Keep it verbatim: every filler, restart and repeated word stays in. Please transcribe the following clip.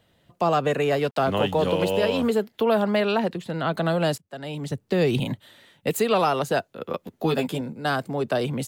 palaveria, jotain no kokoontumista. Joo. Ja ihmiset, tuleehan meidän lähetyksen aikana yleensä tänne ihmiset töihin. Että sillä lailla sä kuitenkin näet muita ihmis,